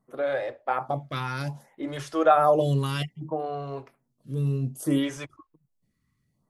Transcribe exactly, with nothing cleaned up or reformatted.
outra é pá, pá, pá, e mistura aula online com com físico.